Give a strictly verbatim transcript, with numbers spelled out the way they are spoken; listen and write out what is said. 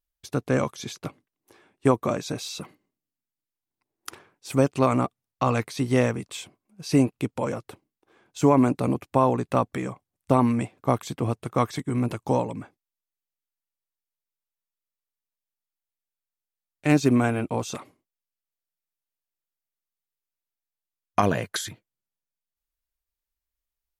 teoksista jokaisessa. Svetlana Aleksijevits, Sinkkipojat, suomentanut Pauli Tapio, tammi kaksituhattakaksikymmentäkolme. Ensimmäinen osa. Aleksi.